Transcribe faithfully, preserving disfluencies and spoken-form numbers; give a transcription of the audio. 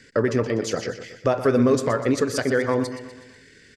original payment structure. But for the most part, any sort of secondary homes,